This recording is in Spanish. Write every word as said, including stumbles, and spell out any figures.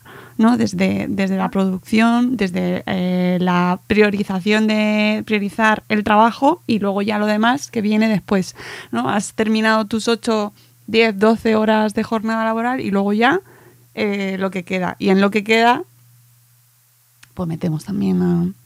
¿no? Desde, desde la producción, desde eh, la priorización de priorizar el trabajo y luego ya lo demás que viene después, ¿no? Has terminado tus ocho, diez, doce horas de jornada laboral y luego ya eh, lo que queda. Y en lo que queda, pues metemos también a,